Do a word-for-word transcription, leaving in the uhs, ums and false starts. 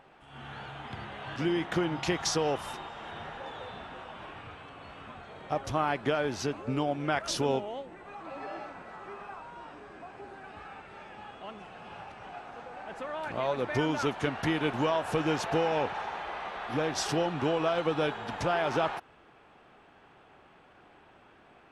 Louis Kuhn kicks off. Up high goes it, Norm Maxwell. Oh, the Bulls have competed well for this ball. They've swarmed all over the players up.